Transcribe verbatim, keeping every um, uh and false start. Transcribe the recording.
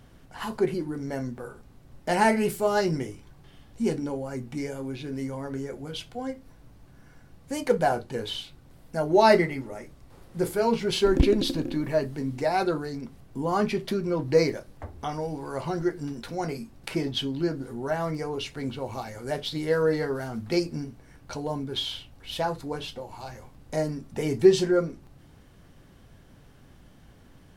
How could he remember? And how did he find me? He had no idea I was in the Army at West Point. Think about this. Now, why did he write? The Fels Research Institute had been gathering longitudinal data on over one hundred twenty kids who lived around Yellow Springs, Ohio. That's the area around Dayton, Columbus, southwest Ohio. And they visited them